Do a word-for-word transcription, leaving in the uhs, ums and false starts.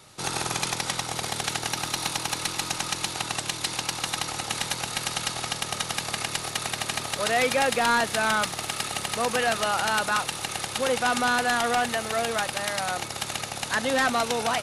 Well, there you go, guys. Um, a little bit of a, uh, about twenty-five mile an hour run down the road right there. Um, I do have my little light